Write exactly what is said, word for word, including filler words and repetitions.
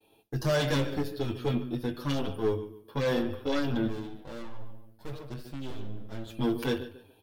The Tiger Pistol Shrimp is a carnivore, preying primarily on crustaceans and small fish.